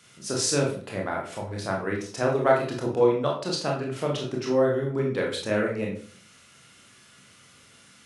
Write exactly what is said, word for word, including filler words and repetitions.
A servant came out from Miss Amory to tell the ragged little boy not to stand in front of the drawing-room window staring in.